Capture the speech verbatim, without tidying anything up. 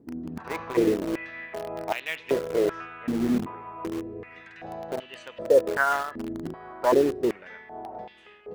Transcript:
देखो हाइलाइट्स देखो तो मुझे सबसे अच्छा बैलेंस लगा।